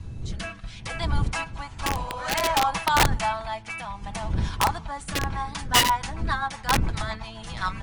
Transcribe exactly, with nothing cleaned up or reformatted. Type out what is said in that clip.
If they move too quick, go away, or they fall down like a domino. All the best are men by the now they got the money. I'm